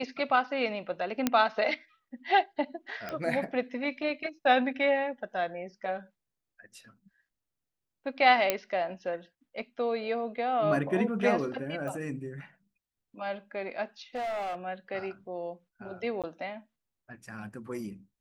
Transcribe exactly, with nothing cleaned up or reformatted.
किसके पास है ये नहीं पता, लेकिन पास है। अ, वो मैं पृथ्वी के कि सन के है, पता नहीं इसका। अच्छा। तो क्या है इसका आंसर? एक तो ये हो गया, मरकरी और को क्या बोलते हैं बृहस्पति तो। वैसे हिंदी में? मरकरी, अच्छा, मरकरी हाँ को हाँ। बुद्धि बोलते हैं। अच्छा हाँ, तो वही है।